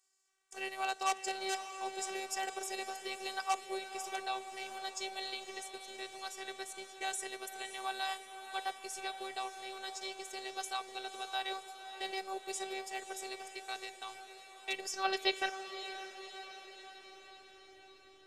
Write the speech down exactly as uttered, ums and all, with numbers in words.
रहने वाला तो आप चल लिया ऑफिशियल वेबसाइट पर सिलेबस देख लेना, आपको किसी का डाउट नहीं होना चाहिए। मैं लिंक डिस्क्रिप्शन दे दूंगा सिलेबस की, क्या सिलेबस रहने वाला है, बट अब किसी का कोई डाउट नहीं होना चाहिए कि सिलेबस आप गलत बता रहे हो। चलिए मैं ऑफिशियल वेबसाइट पर सिलेबस दिखा देता हूँ। एडमिशन वाले सेक्शन